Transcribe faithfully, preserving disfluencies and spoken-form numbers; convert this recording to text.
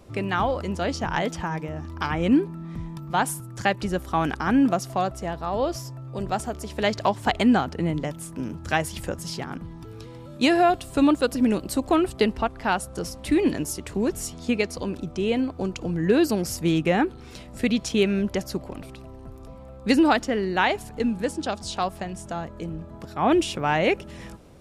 genau in solche Alltage ein. Was treibt diese Frauen an? Was fordert sie heraus? Und was hat sich vielleicht auch verändert in den letzten dreißig, vierzig Jahren? Ihr hört fünfundvierzig Minuten Zukunft, den Podcast des Thünen-Instituts. Hier geht es um Ideen und um Lösungswege für die Themen der Zukunft. Wir sind heute live im Wissenschaftsschaufenster in Braunschweig